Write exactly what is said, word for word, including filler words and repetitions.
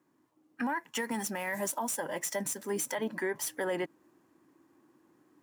Mark Juergensmeyer has also extensively studied groups related